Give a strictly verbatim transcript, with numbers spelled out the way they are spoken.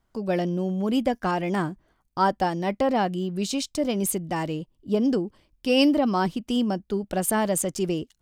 ಹಕ್ಕುಗಳನ್ನು ಮುರಿದ ಕಾರಣ ಆತ ನಟರಾಗಿ ವಿಶಿಷ್ಟರೆನಿಸಿದ್ದಾರೆ ಎಂದು ಕೇಂದ್ರ ಮಾಹಿತಿ ಮತ್ತು ಪ್ರಸಾರ ಸಚಿವೆ